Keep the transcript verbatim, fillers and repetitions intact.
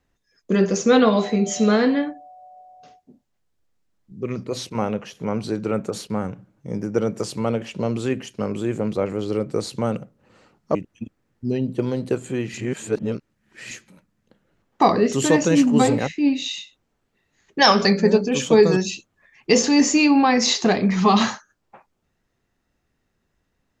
Durante a semana ou ao fim de semana? Durante a semana, costumamos ir durante a semana. Ainda durante a semana costumamos ir, costumamos ir, vamos às vezes durante a semana. Ah, Muito, muito fixe. Filho. Pá, olha, isso Tu só tens que parece-me bem cozinhar? fixe. Não, tenho feito Não, tu outras só tens. coisas. Esse foi assim o mais estranho, vá.